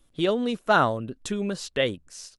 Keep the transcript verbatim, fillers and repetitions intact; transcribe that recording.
he only found two mistakes.